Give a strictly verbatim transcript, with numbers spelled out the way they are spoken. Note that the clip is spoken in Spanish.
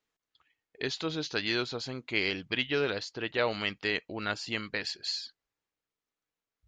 Estos estallidos hacen que el brillo de la estrella aumente unas cien veces.